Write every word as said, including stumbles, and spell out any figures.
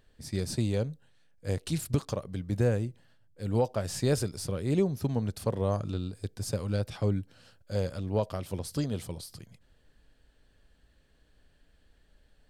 سياسيا كيف بقرأ بالبداية الواقع السياسي الإسرائيلي، ومن ثم بنتفرع للتساؤلات حول الواقع الفلسطيني الفلسطيني.